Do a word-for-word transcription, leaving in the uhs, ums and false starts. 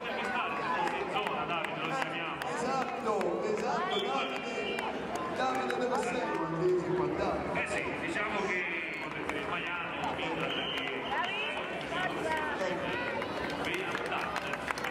Zona, Davide, lo chiamiamo. Esatto, esatto, Davide. Davide deve essere un Eh sì, diciamo che potete sbagliare, che